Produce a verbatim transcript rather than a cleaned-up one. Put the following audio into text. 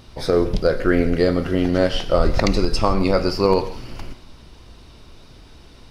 Also that green, gamma green mesh. Uh, you come to the tongue, you have this little